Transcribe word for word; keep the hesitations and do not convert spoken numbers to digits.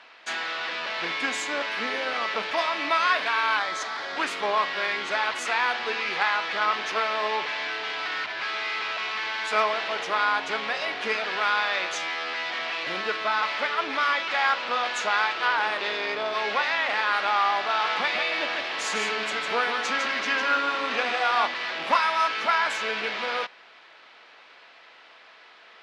They disappear before my eyes. Wish for things that sadly have come true. So if I tried to make it right, and if I found my appetite, I'd eat away at all the pain seemed to bring to you, yeah. While I'm crashing, you move.